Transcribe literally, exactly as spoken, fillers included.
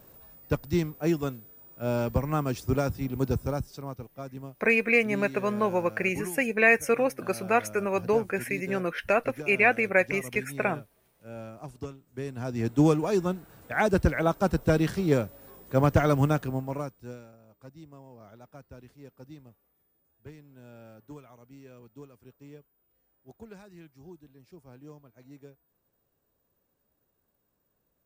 Проявлением этого нового кризиса является рост государственного долга Соединенных Штатов и ряда европейских стран. بين الدول العربية والدول الأفريقية وكل هذه الجهود اللي نشوفها اليوم الحقيقة